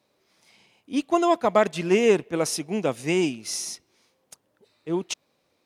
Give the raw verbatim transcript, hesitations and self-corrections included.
E quando eu acabar de ler pela segunda vez, eu